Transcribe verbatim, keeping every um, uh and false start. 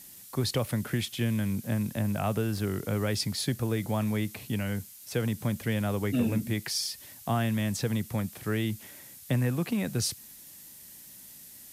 Gustav and Christian and, and, and others are, are racing Super League one week, you know, seventy point three another week, mm. Olympics, Ironman seventy point three. And they're looking at this.